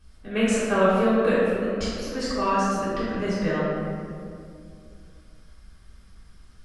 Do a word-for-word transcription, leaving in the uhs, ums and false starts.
It makes a fellow feel good from the tips of his claws to the tip of his bill.